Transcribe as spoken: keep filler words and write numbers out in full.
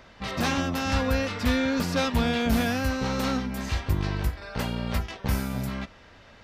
Time I went to somewhere else.